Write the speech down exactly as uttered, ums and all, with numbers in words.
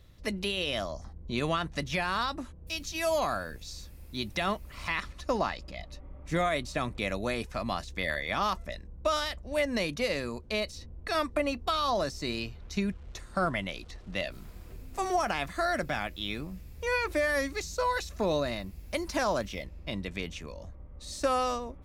The deal. You want the job? It's yours. You don't have to like it. Droids don't get away from us very often, but when they do, it's company policy to terminate them. From what I've heard about you, you're a very resourceful and intelligent individual. So,